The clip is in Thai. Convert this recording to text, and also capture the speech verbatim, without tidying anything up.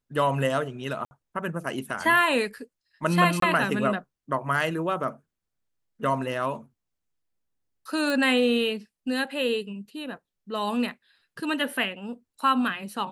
ยอมแล้วอย่างนี้เหรอถ้าเป็นภาษาอีสานใช่คือมันใช่มันมัใช่นหมายค่ะถึงมันแบบแบบดอกไม้หรือว่าแบบยอมแล้วคือในเนื้อเพลงที่แบบร้องเนี่ยคือมันจะแฝงความหมายสอง